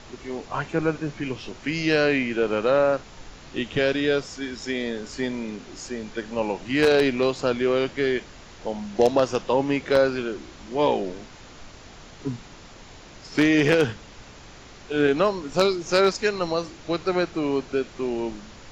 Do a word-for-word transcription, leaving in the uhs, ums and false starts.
Porque hay que hablar de filosofía y rarara. ¿Y qué harías sin, sin, sin tecnología? Y luego salió el que con bombas atómicas. Y, wow. Sí. Eh, no, ¿sabes, ¿sabes qué? Nomás cuéntame tu, de tu